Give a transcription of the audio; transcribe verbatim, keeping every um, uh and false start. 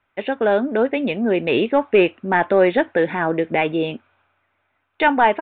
rất lớn đối với những người Mỹ gốc Việt mà tôi rất tự hào được đại diện. Trong bài